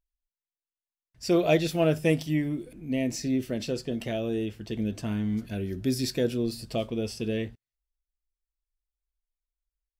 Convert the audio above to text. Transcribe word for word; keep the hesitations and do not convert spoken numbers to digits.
So I just want to thank you, Nancy, Francesca, and Callie, for taking the time out of your busy schedules to talk with us today.